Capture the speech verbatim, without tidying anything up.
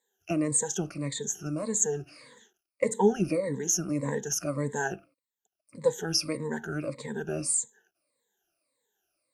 and ancestral connections to the medicine, it's only very recently that I discovered that the first written record of cannabis